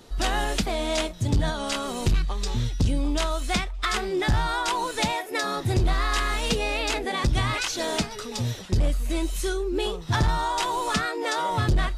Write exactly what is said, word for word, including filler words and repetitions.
perfect to know. Uh-huh. You know that I know there's no denying that I got you. Listen to me, oh, I know I'm not